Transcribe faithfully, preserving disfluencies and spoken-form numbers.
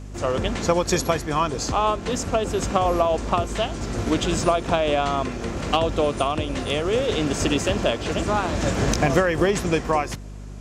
Sorry again? So what's this place behind us? Um, this place is called Lau Pa Sat, which is like a um, outdoor dining area in the city centre actually. Right. And very reasonably priced.